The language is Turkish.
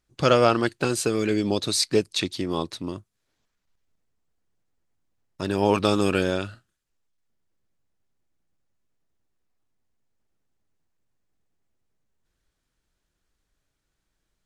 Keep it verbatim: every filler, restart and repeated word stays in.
Para vermektense böyle bir motosiklet çekeyim altıma. Hani oradan oraya.